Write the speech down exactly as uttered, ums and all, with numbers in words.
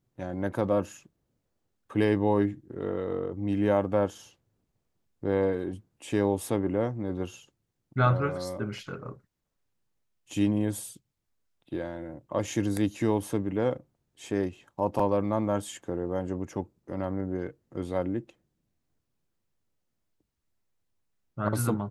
Yani ne kadar playboy, e, milyarder ve şey olsa bile nedir? E, Philanthropist demişler herhalde. Genius, yani aşırı zeki olsa bile şey hatalarından ders çıkarıyor. Bence bu çok önemli bir özellik. Bence de Aslında